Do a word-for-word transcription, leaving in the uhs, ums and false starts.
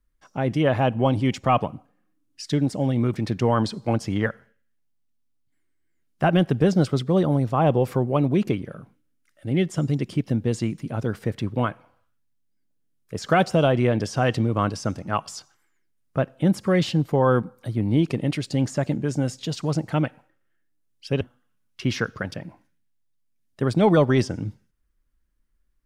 IDEA had one huge problem. Students only moved into dorms once a year. That meant the business was really only viable for one week a year, and they needed something to keep them busy the other fifty-one. They scratched that idea and decided to move on to something else. But inspiration for a unique and interesting second business just wasn't coming. So they did t-shirt printing. There was no real reason.